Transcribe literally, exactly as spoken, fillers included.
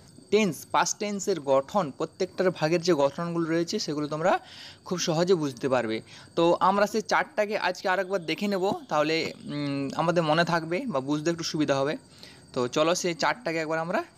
Tense past টেন্সের গঠন প্রত্যেকটার ভাগের যে গঠনগুলো রয়েছে সেগুলো তোমরা খুব সহজে বুঝতে পারবে। তো আমরা সেই চার্টটাকে আজকে আরেকবার দেখে নেব, তাহলে আমাদের মনে থাকবে বা বুঝতে একটু সুবিধা হবে। তো চলো সেই চার্টটাকে একবার আমরা